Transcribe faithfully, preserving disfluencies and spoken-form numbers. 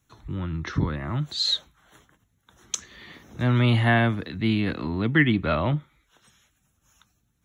one troy ounce. Then we have the Liberty Bell.